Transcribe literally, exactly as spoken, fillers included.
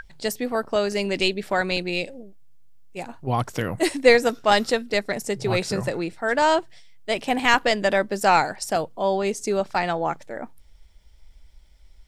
just before closing, the day before maybe. Yeah. Walk through. There's a bunch of different situations that we've heard of that can happen that are bizarre. So always do a final walkthrough.